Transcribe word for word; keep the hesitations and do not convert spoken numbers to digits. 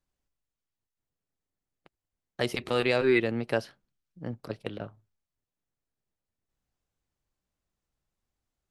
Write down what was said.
Ahí sí podría vivir en mi casa, en cualquier lado.